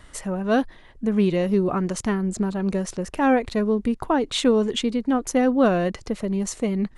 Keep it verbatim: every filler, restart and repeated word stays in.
However, the reader who understands Madame Goesler's character will be quite sure that she did not say a word to Phineas Finn.